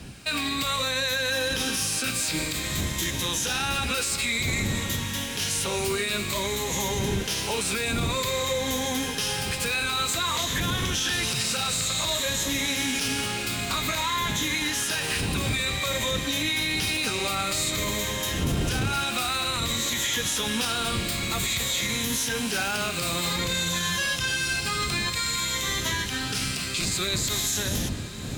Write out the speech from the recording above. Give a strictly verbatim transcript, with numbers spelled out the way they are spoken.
Malé srdci tyto záblesky jsou jen pouhou ozvěnou, která za okamžik zas odezní a vrátí se k tobě prvotní láskou. Dávám ti vše, co mám a vše, čím jsem dával. Ti své srdce